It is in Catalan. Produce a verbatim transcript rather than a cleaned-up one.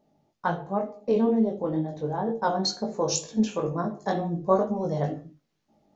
El port era una llacuna natural abans que fos transformat en un port modern.